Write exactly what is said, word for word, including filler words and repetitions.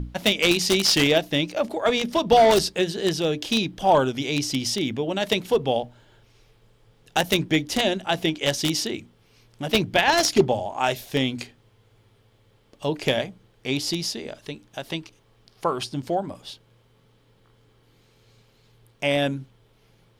I think A C C, I think, of course, I mean, football is, is, is a key part of the A C C, but when I think football, I think Big Ten, I think S E C. I think basketball, I think, okay, A C C, I think, I think first and foremost. And